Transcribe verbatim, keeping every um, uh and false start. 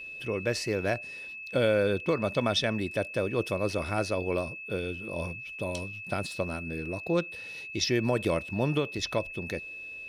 ról beszélve, Torma Tamás említette, hogy ott van az a ház, ahol a, a, a tánctanárnő lakott, és ő magyart mondott, és kaptunk egy